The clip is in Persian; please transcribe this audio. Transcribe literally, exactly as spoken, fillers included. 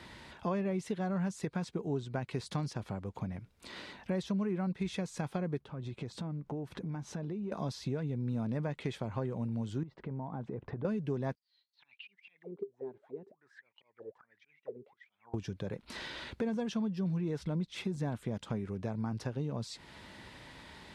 آقای رئیسی قرار هست سپس به ازبکستان سفر بکنه. رئیس جمهور ایران پیش از سفر به تاجیکستان گفت مسئله آسیای میانه و کشورهای آن موضوعی است که ما از ابتدای دولت تاکید کردیم که ظرفیت بسیار قابل توجهی در این کشورها وجود داره. به نظر شما جمهوری اسلامی چه ظرفیت‌هایی رو در منطقه آسیا